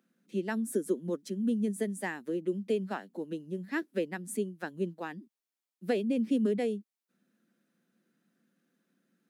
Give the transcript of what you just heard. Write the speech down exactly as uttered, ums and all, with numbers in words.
thì Long sử dụng một chứng minh nhân dân giả với đúng tên gọi của mình nhưng khác về năm sinh và nguyên quán. Vậy nên khi mới đây,